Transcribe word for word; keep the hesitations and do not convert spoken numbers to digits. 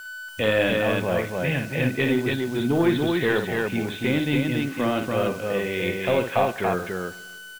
And I was like, man, man. And, and, it was, and it was, the noise was terrible. He was standing in front of a helicopter